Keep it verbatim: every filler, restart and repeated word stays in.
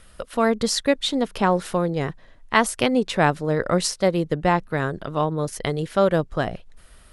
For a description of California, ask any traveler or study the background of almost any photoplay.